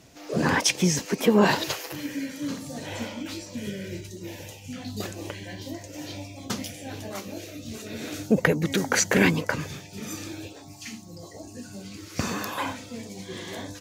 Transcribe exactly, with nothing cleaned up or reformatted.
Очки запотевают. Такая бутылка с краником.